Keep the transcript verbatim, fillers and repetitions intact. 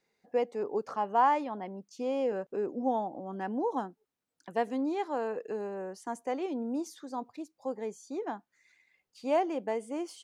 Ça peut être au travail, en amitié euh, euh, ou en, en amour, va venir euh, euh, s'installer une mise sous emprise progressive qui, elle, est basée